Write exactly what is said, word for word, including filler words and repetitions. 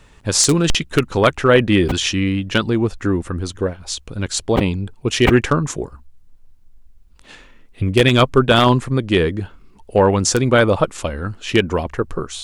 As soon as she could collect her ideas, she gently withdrew from his grasp and explained what she had returned for. In getting up or down from the gig, or when sitting by the hut fire, she had dropped her purse.